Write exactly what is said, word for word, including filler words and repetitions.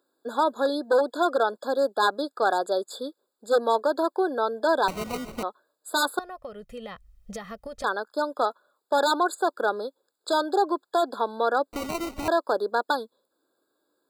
ନ ଭଳି ବୌଦ୍ଧ ଗ୍ରନ୍ଥରେ ଦାବି କରାଯାଇଛି ଯେ ମଗଧକୁ ନନ୍ଦ ରାଜବଂଶ ଶାସନ କରୁଥିଲା, ଯାହାକୁ ଚାଣକ୍ୟଙ୍କ ପରାମର୍ଶ କ୍ରମେ ଚନ୍ଦ୍ରଗୁପ୍ତ ଧମ୍ମର ପୁନରୁଦ୍ଧାର କରିବା ପାଇଁ